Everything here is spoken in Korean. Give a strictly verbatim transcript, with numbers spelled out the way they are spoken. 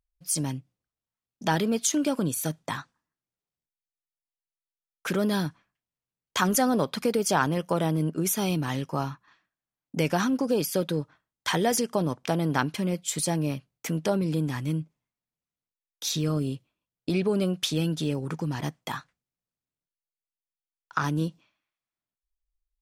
했지만 나름의 충격은 있었다. 그러나 당장은 어떻게 되지 않을 거라는 의사의 말과 내가 한국에 있어도 달라질 건 없다는 남편의 주장에 등 떠밀린 나는 기어이 일본행 비행기에 오르고 말았다. 아니,